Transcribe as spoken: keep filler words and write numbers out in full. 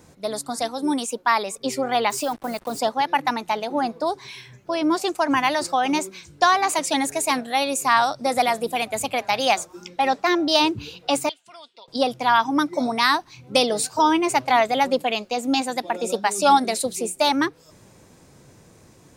de los consejos municipales y su relación con el Consejo Departamental de Juventud, pudimos informar a los jóvenes todas las acciones que se han realizado desde las diferentes secretarías, pero también es el fruto y el trabajo mancomunado de los jóvenes a través de las diferentes mesas de participación del subsistema